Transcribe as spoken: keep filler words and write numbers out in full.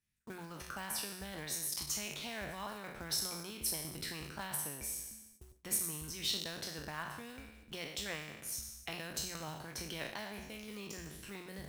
Rule of classroom manners is to take care of all your personal needs in between classes. This means you should go to the bathroom, get drinks, and go to your locker to get everything you need in the three-minute